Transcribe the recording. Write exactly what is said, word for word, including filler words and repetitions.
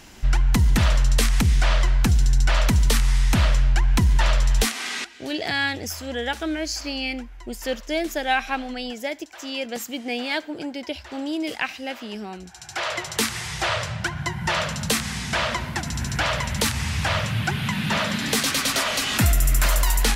والآن الصورة رقم عشرين، والصورتين صراحة مميزات كتير، بس بدنا إياكم انتوا تحكوا مين الأحلى فيهم.